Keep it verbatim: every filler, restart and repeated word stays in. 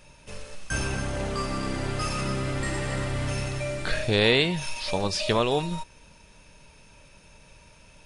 Okay, schauen wir uns hier mal um.